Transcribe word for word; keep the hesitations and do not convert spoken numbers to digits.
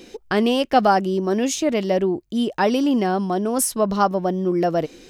ಅನೇಕವಾಗಿ ಮನುಷ್ಯರೆಲ್ಲರೂ ಈ ಅಳಿಲಿನ ಮನೋಸ್ವಭಾವವನ್ನುಳ್ಳವರೇ.